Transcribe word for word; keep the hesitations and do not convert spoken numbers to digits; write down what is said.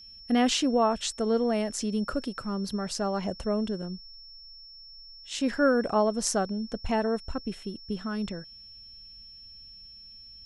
and as she watched the little ants eating cookie crumbs Marcella had thrown to them, she heard all of a sudden the patter of puppy feet behind her.